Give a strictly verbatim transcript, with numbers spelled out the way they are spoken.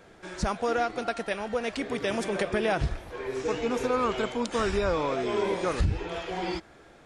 Se van a poder dar cuenta que tenemos buen equipo y tenemos con qué pelear. ¿Por qué no se logran los tres puntos el día de hoy, Jordan?